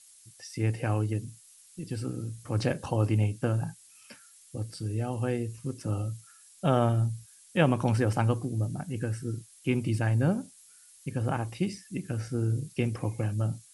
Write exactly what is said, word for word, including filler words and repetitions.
协调员，也就是 project coordinator 啦。我主要会负责，呃，因为我们公司有三个部门嘛，一个是 game designer， 一个是 artist， 一个是 game programmer。